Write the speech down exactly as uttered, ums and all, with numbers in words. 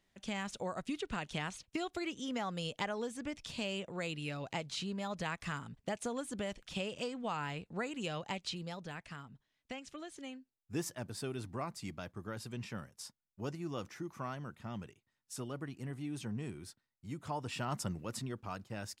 podcast or a future podcast, feel free to email me at elizabethkradio at gmail dot com. That's Elizabeth, K A Y, radio at gmail dot com. Thanks for listening. This episode is brought to you by Progressive Insurance. Whether you love true crime or comedy, celebrity interviews or news, you call the shots on what's in your podcast